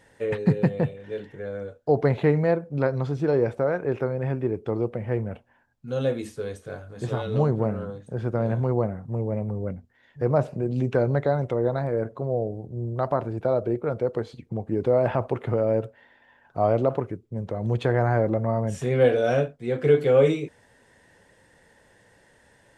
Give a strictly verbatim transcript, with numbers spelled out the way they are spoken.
de- de- del creador. Oppenheimer, la- no sé si la llegaste a ver, él también es el director de Oppenheimer. No la he visto esta, me Esa suena es el muy nombre, pero no la buena, he visto. esa también es muy Ya. buena, muy buena, muy buena. Es más, li- literal me acaban de entrar ganas de ver como una partecita de la película, entonces pues como que yo te voy a dejar porque voy a ver, a verla porque me entraban muchas ganas de verla nuevamente. Sí, ¿verdad? Yo creo que hoy